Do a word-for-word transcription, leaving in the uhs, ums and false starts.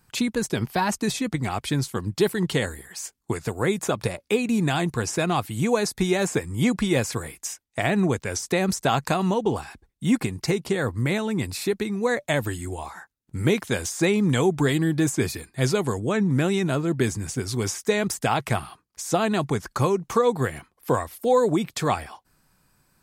Cheapest and fastest shipping options from different carriers, with rates up to eighty-nine percent off U S P S and U P S rates. And with the Stamps dot com mobile app, you can take care of mailing and shipping wherever you are. Make the same no-brainer decision as over one million other businesses with Stamps dot com. Sign up with code PROGRAM for a four-week trial.